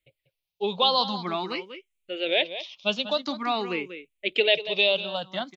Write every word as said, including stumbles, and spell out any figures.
igual ao do Broly, estás a ver? Mas enquanto o Broly, aquilo é poder latente,